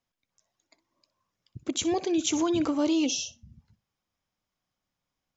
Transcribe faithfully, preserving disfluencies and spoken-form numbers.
почему ты ничего не говоришь